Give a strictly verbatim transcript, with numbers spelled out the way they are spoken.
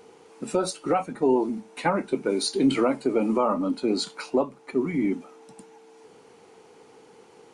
The first graphical, character-based interactive environment is Club Caribe.